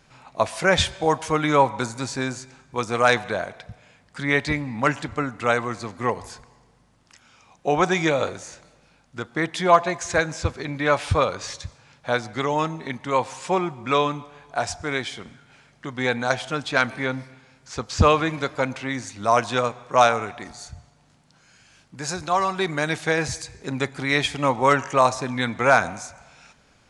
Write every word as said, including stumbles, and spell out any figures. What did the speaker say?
A fresh portfolio of businesses was arrived at, creating multiple drivers of growth. Over the years, the patriotic sense of India First has grown into a full-blown aspiration to be a national champion, subserving the country's larger priorities. This is not only manifest in the creation of world-class Indian brands,